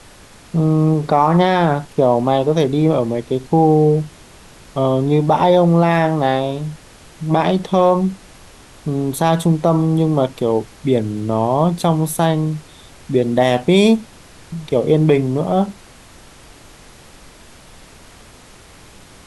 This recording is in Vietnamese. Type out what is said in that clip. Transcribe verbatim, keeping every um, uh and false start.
Ừm, có nha, kiểu mày có thể đi ở mấy cái khu ờ, như bãi Ông Lang này, bãi Thơm, ừm, xa trung tâm nhưng mà kiểu biển nó trong xanh, biển đẹp ý, kiểu yên bình nữa.